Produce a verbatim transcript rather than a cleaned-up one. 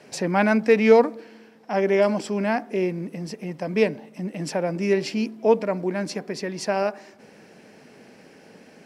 Semana anterior agregamos una en, en, eh, también en, en Sarandí del G, otra ambulancia especializada.